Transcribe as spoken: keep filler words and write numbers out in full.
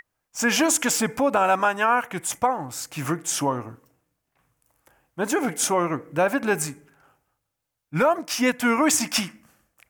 C'est juste que ce n'est pas dans la manière que tu penses qu'il veut que tu sois heureux. Mais Dieu veut que tu sois heureux. David le dit. L'homme qui est heureux, c'est qui?